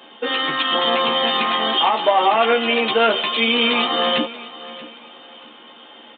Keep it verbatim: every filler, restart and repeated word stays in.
આ બહારની દ્રષ્ટિ